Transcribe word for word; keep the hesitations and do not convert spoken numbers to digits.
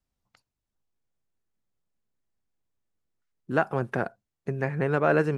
لا، ما انت ان احنا هنا بقى لازم